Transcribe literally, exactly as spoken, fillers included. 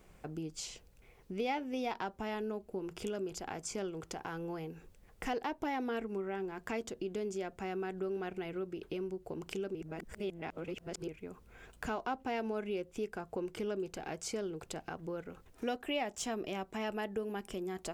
abich. Dhi adhiya apaya no kuom kilomita achiel nukta ang'wen. Kal apaya mar Murang'a kaito idonji apaya maduong' mar Nairobi Embu kuom kilomita abiriyo. Kaw apaya morie Thika kuom kilomita achiel nukta aboro. Lokri acham e apaya maduong' ma Kenyatta